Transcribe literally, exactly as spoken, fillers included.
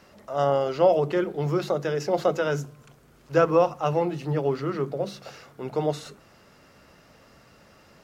un genre auquel on veut s'intéresser. On s'intéresse d'abord avant de venir au jeu, je pense. On ne commence